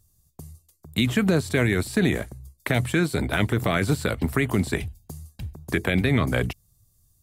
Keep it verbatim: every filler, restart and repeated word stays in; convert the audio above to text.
Each of their stereocilia captures and amplifies a certain frequency. Depending on their